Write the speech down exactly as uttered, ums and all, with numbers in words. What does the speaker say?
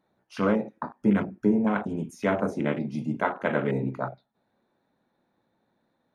cioè appena appena iniziatasi la rigidità cadaverica.